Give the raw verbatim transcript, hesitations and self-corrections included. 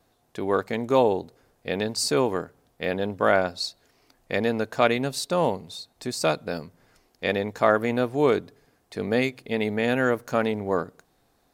to work in gold, and in silver, and in brass, and in the cutting of stones, to set them, and in carving of wood, to make any manner of cunning work.